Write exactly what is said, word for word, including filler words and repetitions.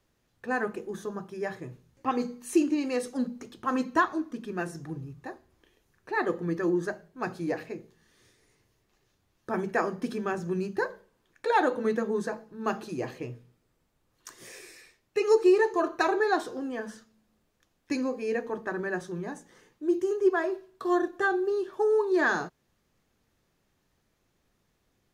Claro que uso maquillaje. Para mí, Cintia es un tiki, para mí está un tiki más bonita. Claro, como ella usa maquillaje. Para mí está un tiki más bonita. Claro, como ella usa maquillaje. Tengo que ir a cortarme las uñas. Tengo que ir a cortarme las uñas. Mi Tindy va y corta mi uña.